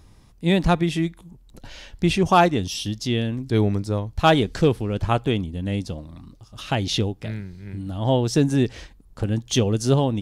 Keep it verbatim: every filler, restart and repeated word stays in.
因为他必须必须花一点时间。对，我们知道，他也克服了他对你的那一种害羞感，嗯嗯，然后甚至可能久了之后，你